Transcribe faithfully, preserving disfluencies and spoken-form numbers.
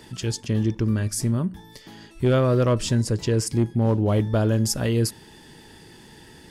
just change it to maximum. You have other options such as sleep mode, white balance, I S O.